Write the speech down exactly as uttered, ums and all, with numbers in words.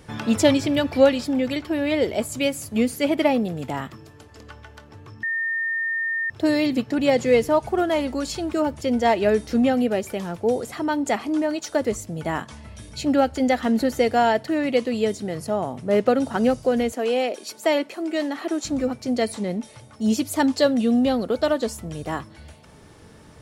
이천이십년 구월 이십육일 토요일 에스비에스 뉴스 헤드라인입니다. 토요일 빅토리아주에서 코로나십구 신규 확진자 열두 명이 발생하고 사망자 한 명이 추가됐습니다. 신규 확진자 감소세가 토요일에도 이어지면서 멜버른 광역권에서의 십사일 평균 하루 신규 확진자 수는 이십삼 점 육 명으로 떨어졌습니다.